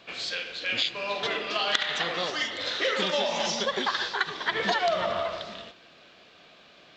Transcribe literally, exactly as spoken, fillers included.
September, we're like